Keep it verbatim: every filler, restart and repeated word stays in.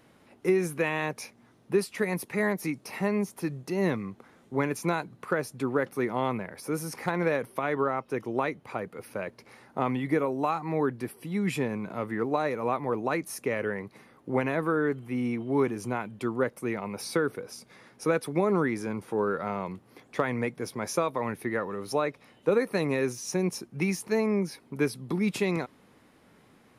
is that this transparency tends to dim when it's not pressed directly on there. So this is kind of that fiber optic light pipe effect. Um, you get a lot more diffusion of your light, a lot more light scattering whenever the wood is not directly on the surface. So that's one reason for um, trying to make this myself. I want to figure out what it was like. The other thing is, since these things, this bleaching